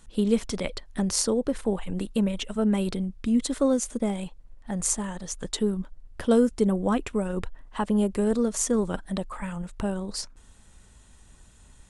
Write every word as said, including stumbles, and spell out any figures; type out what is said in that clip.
He lifted it and saw before him the image of a maiden beautiful as the day and sad as the tomb, clothed in a white robe, having a girdle of silver and a crown of pearls.